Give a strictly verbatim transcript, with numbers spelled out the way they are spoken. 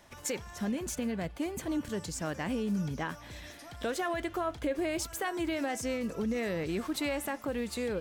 집, 저는 진행을 맡은 선임 프로듀서 나혜인입니다. 러시아 월드컵 대회 십삼 일을 맞은 오늘 이 호주의 사커루즈